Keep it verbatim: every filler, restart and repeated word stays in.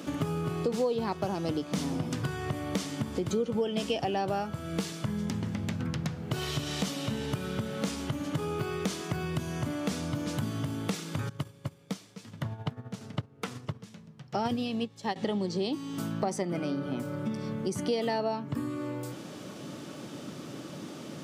तो वो यहाँ पर हमें लिखना है। तो झूठ बोलने के अलावा अनियमित छात्र मुझे पसंद नहीं है। इसके अलावा